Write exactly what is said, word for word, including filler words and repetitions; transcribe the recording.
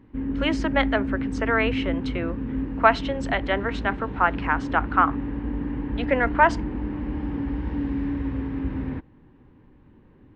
Please submit them for consideration to questions at denver snuffer podcast dot com. You can request